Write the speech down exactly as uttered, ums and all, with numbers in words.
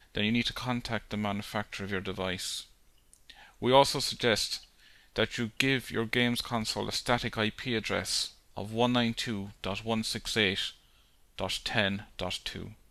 then you need to contact the manufacturer of your device. We also suggest that you give your games console a static I P address of one ninety-two dot one sixty-eight dot ten dot two.